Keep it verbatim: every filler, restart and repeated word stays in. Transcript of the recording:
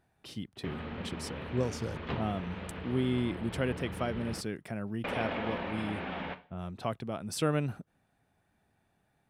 keep to, I should say. Well said. Um, we we try to take five minutes to kind of recap what we um, talked about in the sermon.